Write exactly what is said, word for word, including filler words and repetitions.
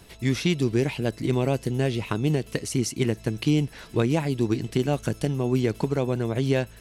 يشيد برحلة الإمارات الناجحة من التأسيس إلى التمكين، ويعد بانطلاقة تنموية كبرى ونوعية